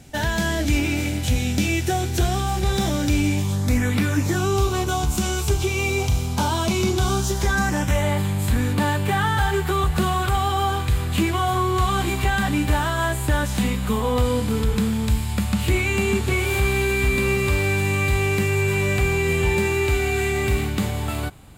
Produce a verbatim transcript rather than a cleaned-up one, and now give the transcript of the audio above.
君と共に見る夢の続き、愛の力でつながる心、希望を光が差し込む日々。